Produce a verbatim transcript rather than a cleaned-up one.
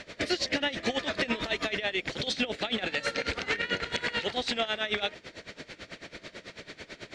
打つしかない高得点の大会であり、今年のファイナルです。今年の穴井は